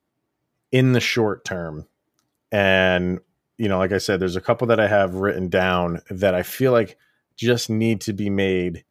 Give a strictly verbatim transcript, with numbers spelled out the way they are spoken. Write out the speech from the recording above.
in the short term. And, you know, like I said, there's a couple that I have written down that I feel like just need to be made